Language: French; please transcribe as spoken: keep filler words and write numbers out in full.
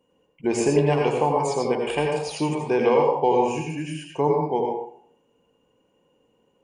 Le séminaire de formation des prêtres s'ouvre dès lors aux Hutus comme aux